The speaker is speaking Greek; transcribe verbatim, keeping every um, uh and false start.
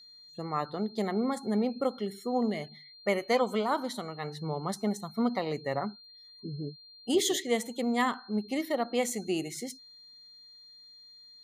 και να μην, μας, να μην προκληθούν περαιτέρω βλάβες στον οργανισμό μας και να αισθανθούμε καλύτερα. Mm-hmm. Ίσως χρειαστεί και μια μικρή θεραπεία συντήρησης.